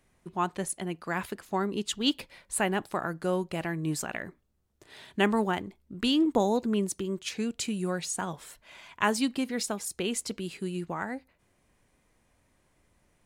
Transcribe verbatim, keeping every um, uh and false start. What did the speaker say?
you want this in a graphic form each week, sign up for our Go Getter newsletter. Number one, being bold means being true to yourself. As you give yourself space to be who you are,